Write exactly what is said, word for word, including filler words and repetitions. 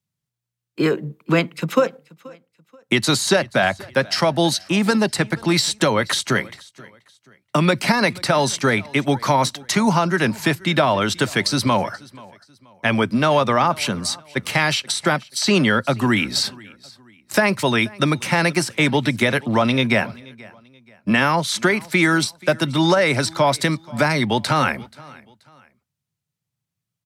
it went kaput. It's a setback that troubles even the typically stoic Straight. A mechanic tells Straight it will cost two hundred fifty dollars to fix his mower. And with no other options, the cash-strapped senior agrees. Thankfully, the mechanic is able to get it running again. Now, Straight fears that the delay has cost him valuable time.